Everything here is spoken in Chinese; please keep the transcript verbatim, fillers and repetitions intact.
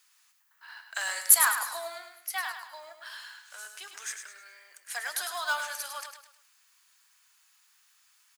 呃，架空，架空，呃，并不是，嗯，反正最后倒是最后。